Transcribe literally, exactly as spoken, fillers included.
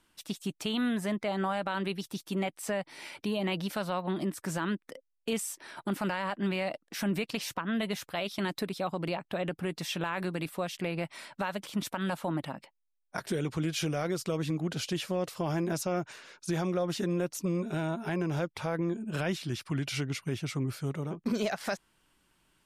Wie wichtig die Themen sind der Erneuerbaren, wie wichtig die Netze, die Energieversorgung insgesamt ist. Und von daher hatten wir schon wirklich spannende Gespräche, natürlich auch über die aktuelle politische Lage, über die Vorschläge. War wirklich ein spannender Vormittag. Aktuelle politische Lage ist, glaube ich, ein gutes Stichwort, Frau Hein-Esser. Sie haben, glaube ich, in den letzten äh, eineinhalb Tagen reichlich politische Gespräche schon geführt, oder? Ja, fast.